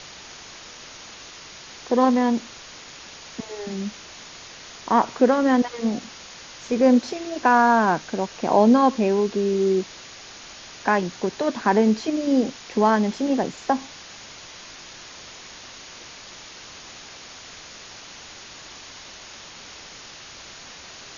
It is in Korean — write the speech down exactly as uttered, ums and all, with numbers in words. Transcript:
그러면, 음, 아, 그러면은 지금 취미가 그렇게 언어 배우기가 있고 또 다른 취미, 좋아하는 취미가 있어?